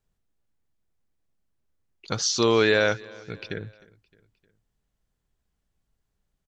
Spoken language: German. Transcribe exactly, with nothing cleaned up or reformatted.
Ach so, ja. Okay.